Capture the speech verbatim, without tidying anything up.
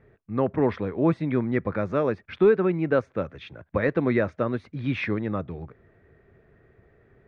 Но прошлой осенью мне показалось, что этого недостаточно, поэтому я останусь еще ненадолго.